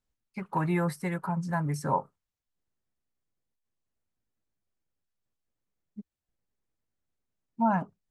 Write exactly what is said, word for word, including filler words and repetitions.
結構利用してる感じなんですよ。はい。